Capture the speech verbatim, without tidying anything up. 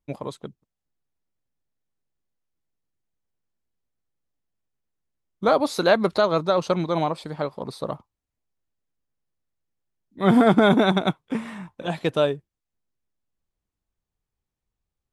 وخلاص كده. لا بص، اللعب بتاع الغردقه وشرم ده انا ما اعرفش فيه حاجه خالص الصراحه. احكي طيب.